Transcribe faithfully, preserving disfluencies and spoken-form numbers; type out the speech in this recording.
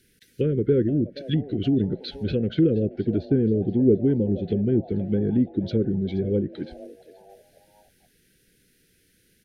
Vajame peagi uut liikuvusuuringut, mis annaks ülevaate, kuidas seni loodud uued võimalused on mõjutanud meie liikumisharjumusi ja valikuid.